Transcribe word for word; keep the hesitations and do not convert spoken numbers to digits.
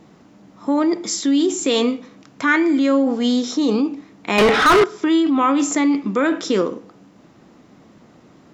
Hon Sui Sen, Tan Leo Wee Hin, and Humphrey Morrison Burkill.